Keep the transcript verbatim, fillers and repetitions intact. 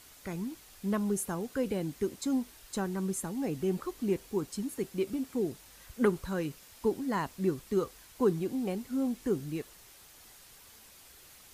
Cánh năm mươi sáu cây đèn tượng trưng cho năm mươi sáu ngày đêm khốc liệt của chiến dịch Điện Biên Phủ, đồng thời cũng là biểu tượng của những nén hương tưởng niệm.